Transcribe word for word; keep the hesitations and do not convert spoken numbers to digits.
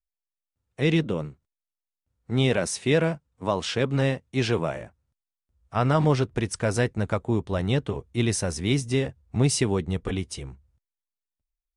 Эридон. Нейросфера волшебная и живая. Она может предсказать, на какую планету или созвездие мы сегодня полетим.